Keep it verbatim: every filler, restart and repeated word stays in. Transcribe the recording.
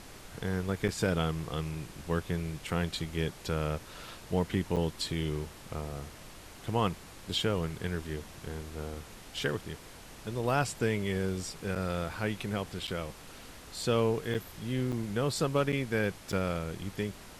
And like I said, I'm I'm working, trying to get uh, more people to uh, come on the show and interview and uh, share with you. And the last thing is uh, how you can help the show. So if you know somebody that uh, you think